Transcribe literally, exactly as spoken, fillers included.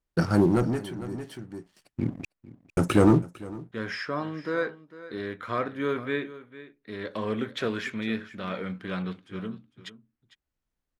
Ya hani ne, ne tür bir ne tür bir planın? planın? Ya şu anda e, kardiyo ve e, ağırlık çalışmayı daha ön planda tutuyorum.